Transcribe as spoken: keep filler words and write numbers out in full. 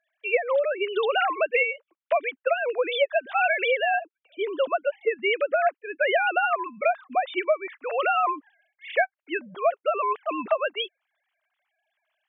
एनूरु हिन्दूनां पवित्राङ्गुलीयकधारणेन हिन्दुमतस्य देवताकृतयानां ब्रह्म शिव विष्णूनां शक्त्युद्वर्तनं सम्भवति।